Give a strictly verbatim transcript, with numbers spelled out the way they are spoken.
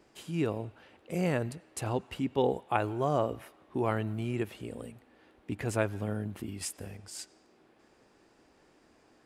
heal, and to help people I love who are in need of healing, because I've learned these things.